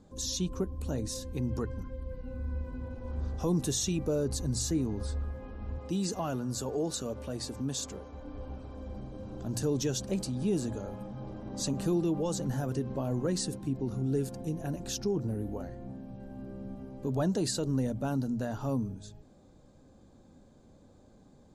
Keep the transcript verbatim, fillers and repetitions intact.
secret place in Britain. Home to seabirds and seals, these islands are also a place of mystery. Until just eighty years ago, St Kilda was inhabited by a race of people who lived in an extraordinary way. But when they suddenly abandoned their homes,